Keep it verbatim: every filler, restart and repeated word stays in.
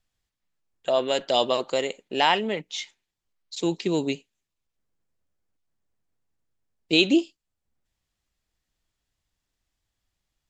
तौबा तौबा करे, लाल मिर्च सूखी, वो भी दे दी।